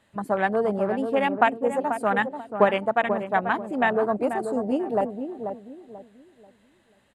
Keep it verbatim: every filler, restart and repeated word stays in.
Estamos hablando de nieve ligera en partes de la zona, cuarenta para nuestra máxima, luego empieza a subir la